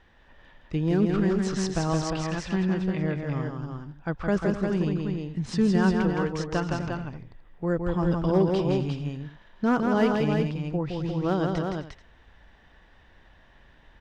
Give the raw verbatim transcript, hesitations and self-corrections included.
The young prince espoused Catherine of Aragon, our present queen, and soon afterwards died. Whereupon the old king, not liking, for he loved it,